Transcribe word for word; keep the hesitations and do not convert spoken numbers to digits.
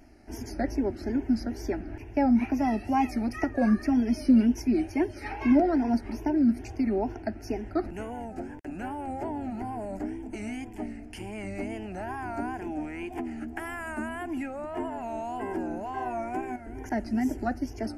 Кстати, его абсолютно совсем. Я вам показала платье вот в таком темно-синем цвете, но оно у нас представлено в четырех оттенках. Кстати, на это платье сейчас